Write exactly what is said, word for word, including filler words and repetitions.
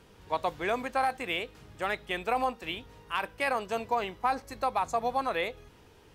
गत विलंबित राति रे जड़े केन्द्रमंत्री आर के रंजन को इम्फाल स्थित बासभवन में